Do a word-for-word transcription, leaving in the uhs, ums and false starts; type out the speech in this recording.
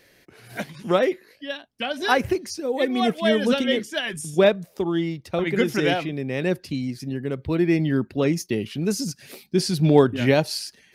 Right? Yeah. Does it? I think so. In I mean, if you're looking at sense? Web three tokenization I mean, and N F Ts, and you're going to put it in your PlayStation, this is this is more yeah. Jeff's